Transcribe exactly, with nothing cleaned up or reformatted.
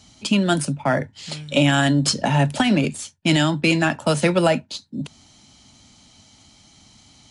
eighteen months apart, mm-hmm. and uh, playmates, you know, being that close. They were like